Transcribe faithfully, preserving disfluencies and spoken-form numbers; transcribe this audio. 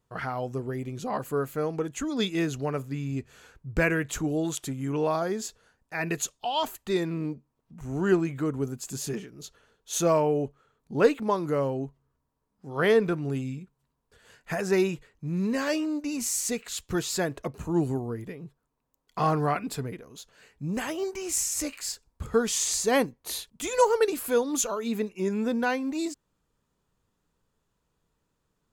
or how the ratings are for a film, but it truly is one of the better tools to utilize, and it's often really good with its decisions. So Lake Mungo randomly has a ninety-six percent approval rating on Rotten Tomatoes. ninety-six percent. Do you know how many films are even in the nineties?